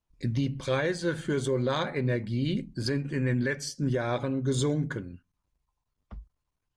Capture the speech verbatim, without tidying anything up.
Die Preise für Solarenergie sind in den letzten Jahren gesunken.